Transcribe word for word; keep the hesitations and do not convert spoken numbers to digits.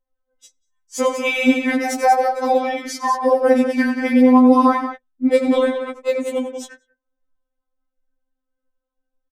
So here the stellar colleagues are already campaigning online, mingling with influencers.